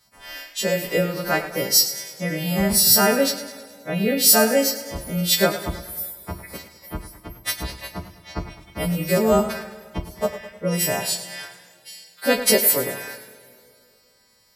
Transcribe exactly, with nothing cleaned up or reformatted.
So it would look like this. You have your hand sideways, right here, sideways, and you just go. And you go up, up really fast. Quick tip for you.